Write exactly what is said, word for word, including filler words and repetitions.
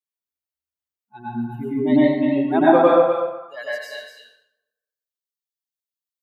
And if you may remember that